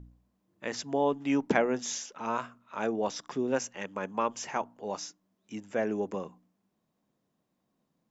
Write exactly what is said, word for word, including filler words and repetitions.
as more new parents are, I was clueless and my mum's help was invaluable